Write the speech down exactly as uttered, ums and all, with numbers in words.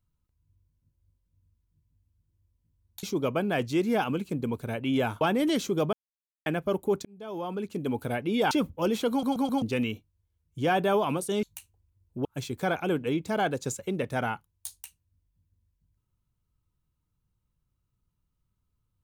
Shugaban Najeriya a mulkin dimokuraɗiyya. Wane ne shugaban na farko tun dawowa mulkin dimokuraɗiyya? Chief Olusegun Obasanjo ya dawo a matsayin a shekarar alif ɗari tara da casa'in da tara.